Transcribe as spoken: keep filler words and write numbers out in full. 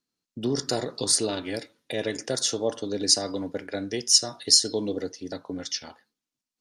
Durtar-Oslager era il terzo porto dell'esagono per grandezza e secondo per attività commerciale.